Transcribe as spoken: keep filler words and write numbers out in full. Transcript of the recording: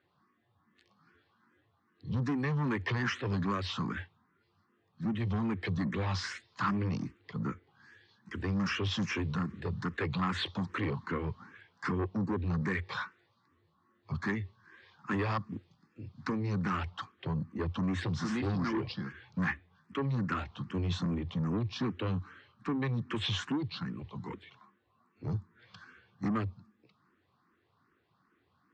Ljudi ne vole kreštave glasove. Ljudi vole kad je glas tamniji, kada, kada imaš osjećaj da, da, da te glas pokrio kao, kao ugodna deka. Ok? A ja, to mi je dato. To, ja to nisam zaslužio. Ne, to mi je dato. To nisam niti naučio. To, to meni, to se slučajno dogodilo. Ne? Ima